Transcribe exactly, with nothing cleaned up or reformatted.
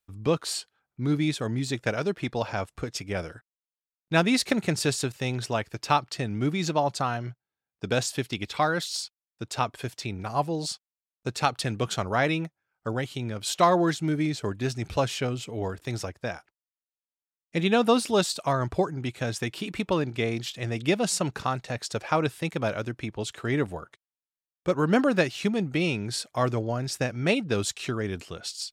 of books, movies, or music that other people have put together. Now, these can consist of things like the top ten movies of all time, the best fifty guitarists, the top fifteen novels, the top ten books on writing, a ranking of Star Wars movies or Disney Plus shows, or things like that. And you know, those lists are important because they keep people engaged and they give us some context of how to think about other people's creative work. But remember that human beings are the ones that made those curated lists.